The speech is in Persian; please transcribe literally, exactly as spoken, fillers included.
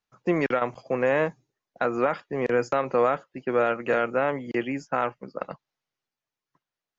وقتی میرم خونه، از وقتی میرسم تا وقتی که برگردم یه ریز حرف میزنم.